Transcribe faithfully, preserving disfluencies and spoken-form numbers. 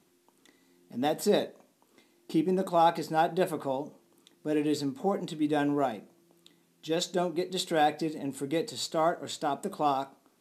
And that's it. Keeping the clock is not difficult, but it is important to be done right. Just don't get distracted and forget to start or stop the clock